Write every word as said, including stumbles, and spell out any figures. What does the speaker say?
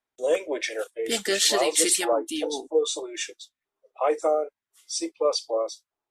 变更设定具体目的物。Python, C plus plus,